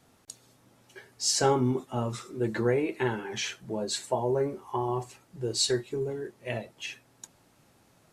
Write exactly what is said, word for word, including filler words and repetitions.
Some of the grey ash was falling off the circular edge.